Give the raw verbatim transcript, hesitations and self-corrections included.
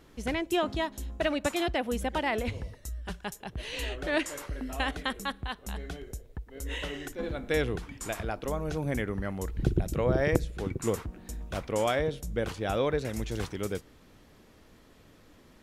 en Antioquia, pero muy pequeño te fuiste para el... Me parece interesante eso. La, la trova no es un género, mi amor. La trova es folclore. La trova es verseadores, hay muchos estilos de...